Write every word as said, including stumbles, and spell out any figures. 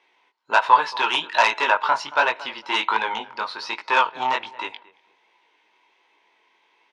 La foresterie a été la principale activité économique dans ce secteur inhabité.